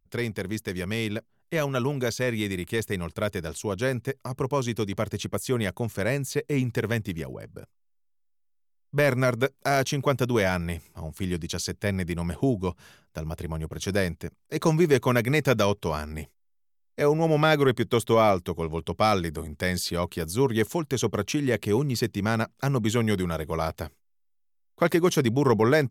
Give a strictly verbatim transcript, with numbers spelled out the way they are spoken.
tre interviste via mail e a una lunga serie di richieste inoltrate dal suo agente a proposito di partecipazioni a conferenze e interventi via web. Bernard ha cinquantadue anni, ha un figlio diciassettenne di nome Hugo, dal matrimonio precedente, e convive con Agneta da otto anni. È un uomo magro e piuttosto alto, col volto pallido, intensi occhi azzurri e folte sopracciglia che ogni settimana hanno bisogno di una regolata. Qualche goccia di burro bollente